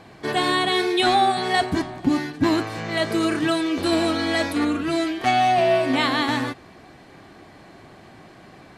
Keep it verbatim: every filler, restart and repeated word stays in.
Taranyon, la put-put-put, la turlung-tung, la turlung